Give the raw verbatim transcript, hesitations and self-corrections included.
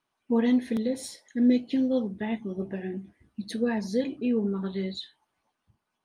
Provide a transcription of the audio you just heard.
Uran fell-as am wakken d aḍebbeɛ i t-ḍebbɛen, yettwaɛzel i Umeɣlal.